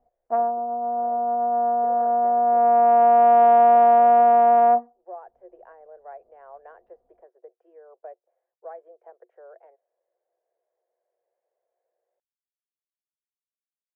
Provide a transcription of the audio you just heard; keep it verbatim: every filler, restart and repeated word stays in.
brought to the island right now, not just because of the deer, but rising temperature and